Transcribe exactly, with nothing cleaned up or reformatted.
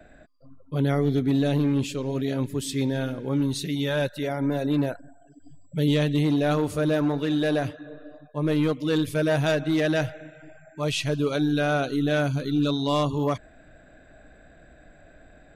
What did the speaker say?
ونعوذ بالله من شرور أنفسنا ومن سيئات أعمالنا، من يهده الله فلا مضل له ومن يضلل فلا هادي له، وأشهد أن لا إله إلا الله وحده